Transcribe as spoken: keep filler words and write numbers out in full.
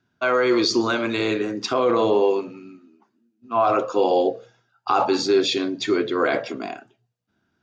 Larry was limited in total nautical opposition to a direct command.